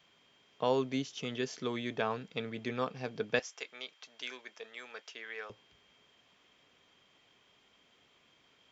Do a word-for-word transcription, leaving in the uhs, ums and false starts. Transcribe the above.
All these changes slow you down, and we do not have the best technique to deal with the new material.